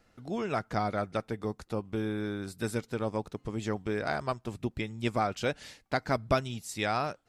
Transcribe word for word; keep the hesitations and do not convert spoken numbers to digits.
Ogólna kara dla tego, kto by zdezerterował, kto powiedziałby, a ja mam to w dupie, nie walczę. Taka banicja